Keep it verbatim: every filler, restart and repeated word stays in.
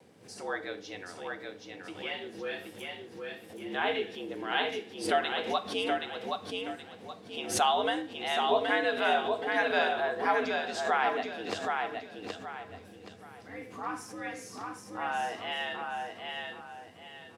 Story go generally. Story go generally. Begins with, begins with United Kingdom, right? Kingdom, starting right? with what king? Starting with what king? Starting with what king? King Solomon. King and Solomon. What kind of a? What kind of a? How would you describe that? How would you describe that kingdom? Very prosperous, uh, and uh, and.